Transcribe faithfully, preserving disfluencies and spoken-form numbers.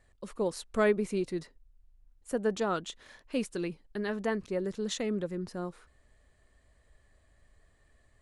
"Of course, pray be seated," said the judge, hastily, and evidently a little ashamed of himself.